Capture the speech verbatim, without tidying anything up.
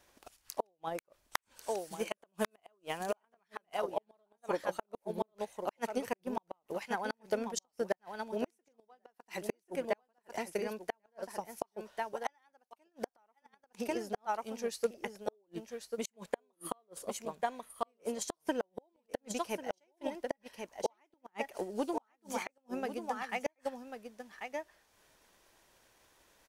اوه ماي جاد اوه ماي جاد مهمه قوي يعني انا انا قوي اول مره نخرج اول مره نخرج واحنا الاثنين خارجين مع بعض واحنا وانا مهتمه بالشخص ده وانا ومسك الموبايل بقى فتح الفيسبوك بتاعه فتح الانستجرام بتاعه فتح الانستجرام بتاعه وانا قاعده بتكلم ده تعرفي ده تعرفي انترستد مش مهتم خالص مش مهتم خالص ان الشخص لو هو مهتم بيك هيبقى شايف ان انت بيك هيبقى وقعده معاك او وجوده معاك دي حاجه مهمه جدا حاجه مهمه جدا حاجه